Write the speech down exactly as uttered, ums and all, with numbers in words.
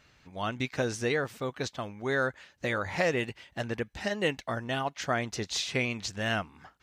One, because they are focused on where they are headed, and the dependent are now trying to change them.